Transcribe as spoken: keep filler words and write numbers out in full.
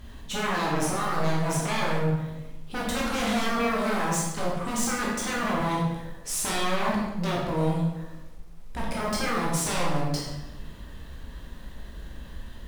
John was on and was down. He took a hammer rest, a puissant talent, sighed deeply, but continued silent.